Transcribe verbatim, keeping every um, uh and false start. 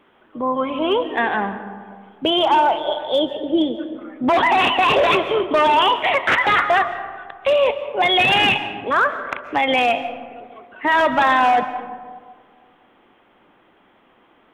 Boleh? Uh-uh. B O H E. Boleh. Boleh. Mali. No? Mali. How about